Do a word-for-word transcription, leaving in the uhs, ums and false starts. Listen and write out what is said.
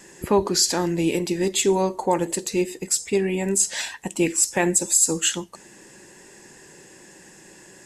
focused on the individual qualitative experience at the expense of social.